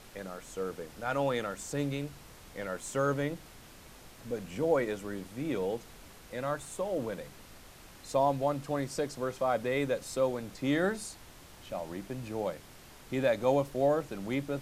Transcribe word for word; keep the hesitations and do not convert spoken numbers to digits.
in our serving. Not only in our singing, in our serving, but joy is revealed in our soul winning. Psalm one twenty-six, verse five, they that sow in tears shall reap in joy. He that goeth forth and weepeth